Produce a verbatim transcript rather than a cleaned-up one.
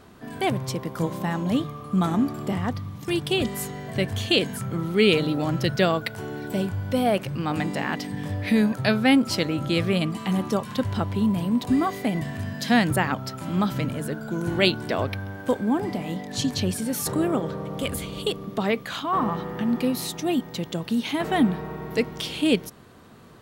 They're a typical family. Mum, Dad, three kids. The kids really want a dog. They beg Mum and Dad, who eventually give in and adopt a puppy named Muffin. Turns out, Muffin is a great dog. But one day, she chases a squirrel, gets hit by a car, and goes straight to doggy heaven. The kids